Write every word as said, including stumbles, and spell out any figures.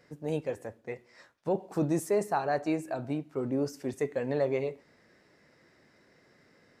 नहीं कर सकते, वो खुद से सारा चीज़ अभी प्रोड्यूस फिर से करने लगे हैं।